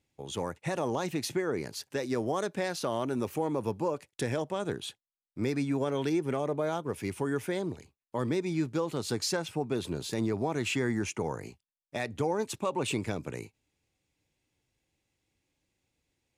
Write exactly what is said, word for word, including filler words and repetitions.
or had a life experience that you want to pass on in the form of a book to help others. Maybe you want to leave an autobiography for your family. Or maybe you've built a successful business and you want to share your story. At Dorrance Publishing Company,